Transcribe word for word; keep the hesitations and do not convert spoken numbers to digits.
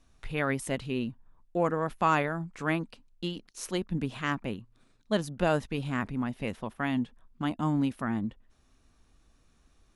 "Perry," said he, "order a fire, drink, eat, sleep, and be happy. Let us both be happy, my faithful friend, my only friend."